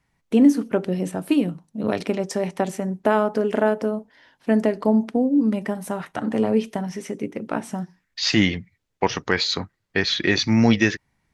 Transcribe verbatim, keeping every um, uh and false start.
tiene sus propios desafíos, igual que el hecho de estar sentado todo el rato frente al compu me cansa bastante la vista, no sé si a ti te pasa. Sí, por supuesto. Es, es muy desgastante